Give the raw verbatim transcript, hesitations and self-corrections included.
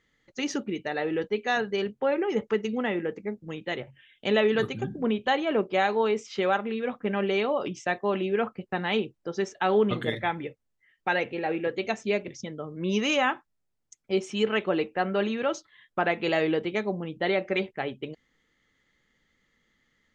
Estoy suscrita a la biblioteca del pueblo y después tengo una biblioteca comunitaria. En la biblioteca Ok, comunitaria lo que hago es llevar libros que no leo y saco libros que están ahí. Entonces hago un ok, intercambio para que la biblioteca siga creciendo. Mi idea es ir recolectando libros para que la biblioteca comunitaria crezca y tenga